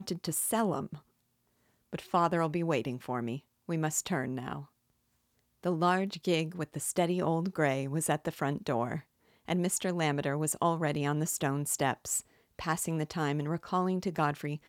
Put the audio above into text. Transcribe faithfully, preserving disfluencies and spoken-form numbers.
to sell 'em. But Father'll be waiting for me. We must turn now." The large gig with the steady old gray was at the front door, and Mister Lammeter was already on the stone steps, passing the time and recalling to Godfrey